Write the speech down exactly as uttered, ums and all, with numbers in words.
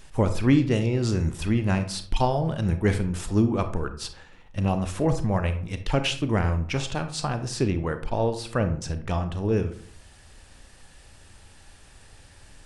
For three days and three nights Paul and the griffin flew upwards, and on the fourth morning it touched the ground just outside the city where Paul's friends had gone to live.